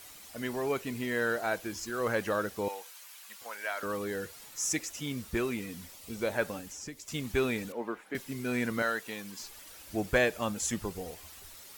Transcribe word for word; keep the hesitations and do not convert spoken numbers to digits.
I mean, we're looking here at this Zero Hedge article you pointed out earlier. sixteen billion is the headline. sixteen billion, over fifty million Americans will bet on the Super Bowl.